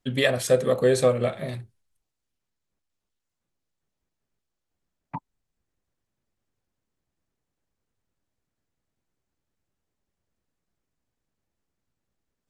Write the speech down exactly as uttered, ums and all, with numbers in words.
البيئة نفسها تبقى كويسة ولا لأ يعني.